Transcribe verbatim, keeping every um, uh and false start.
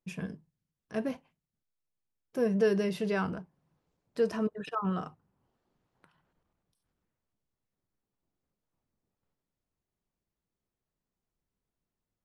生，哎不对对对，是这样的，就他们就上了。